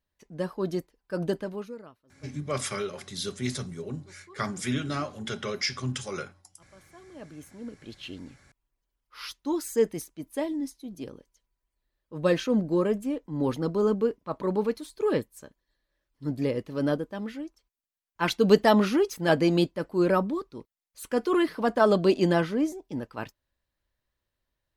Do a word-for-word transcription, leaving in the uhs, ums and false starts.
доходит, как до того жирафа. Ein Überfall auf die Sowjetunion kam Wilna unter deutsche Kontrolle. А по самой объяснимой причине. Что с этой специальностью делать? В большом городе можно было бы попробовать устроиться, но для этого надо там жить. А чтобы там жить, надо иметь такую работу, с которой хватало бы и на жизнь, и на квартиру.